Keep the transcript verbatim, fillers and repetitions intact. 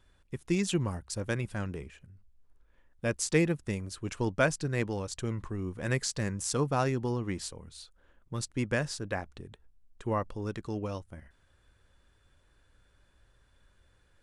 If these remarks have any foundation, that state of things which will best enable us to improve and extend so valuable a resource must be best adapted to our political welfare.